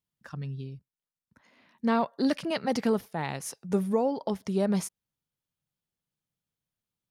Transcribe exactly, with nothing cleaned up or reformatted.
coming year. Now, looking at medical affairs, the role of the M S